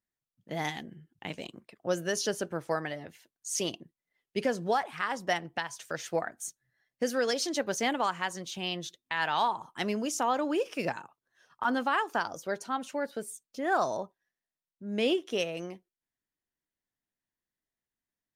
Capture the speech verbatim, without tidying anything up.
then, I think. Was this just a performative scene? Because what has been best for Schwartz? His relationship with Sandoval hasn't changed at all. I mean, we saw it a week ago on the Viall Files, where Tom Schwartz was still making